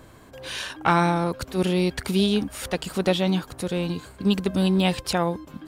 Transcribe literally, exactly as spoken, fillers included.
a który tkwi w takich wydarzeniach, których nigdy by nie chciał